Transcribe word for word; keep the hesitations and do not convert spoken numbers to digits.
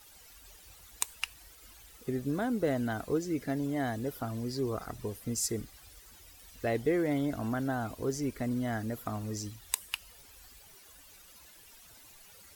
Abibiman bɛn na ɔdzi kan nyaa ne fanhodzi wɔ Aborɔfo nsam. Liberia nye ɔman a ɔdzi kan nyaa ne fanhodzi.